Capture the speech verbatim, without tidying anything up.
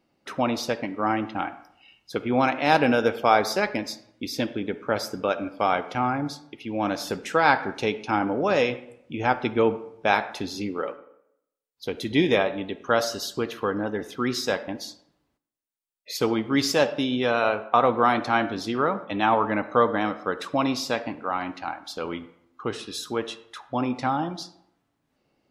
twenty second grind time. So if you want to add another five seconds, you simply depress the button five times. If you want to subtract or take time away, you have to go back to zero. So to do that, you depress the switch for another three seconds. So we've reset the uh, auto grind time to zero, and now we're going to program it for a twenty second grind time. So we push the switch twenty times,